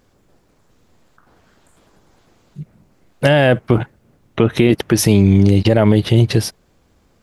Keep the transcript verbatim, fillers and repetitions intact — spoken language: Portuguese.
É, por- porque, tipo assim, geralmente a gente